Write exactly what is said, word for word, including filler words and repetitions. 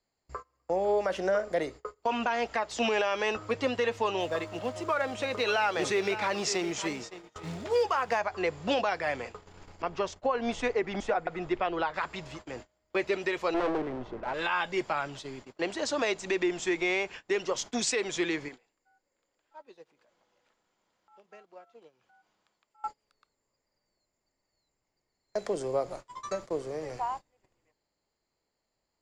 Oh, machine là, regardez. Comme dans un quatre sous moi là, men, prêtez mon téléphone, regardez. Mon petit bonhomme, monsieur était là, men. Monsieur mécanicien, monsieur. Bon bagay, partner, bon bagay, men. M'a just call monsieur et puis monsieur a bien dépanner la rapide vite, men. Prêtez mon téléphone, non, monsieur. Là, là, départ, monsieur. Mais monsieur, sommeil, petit bébé, monsieur, gain, dem just tousser, monsieur, lever, men. Pas besoin de faire. Une belle boîte, men. Quel pose, papa? Quel pose, hein?